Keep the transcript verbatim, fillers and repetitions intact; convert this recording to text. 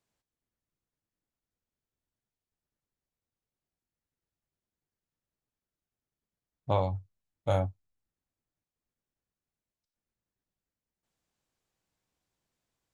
اه. فاهم.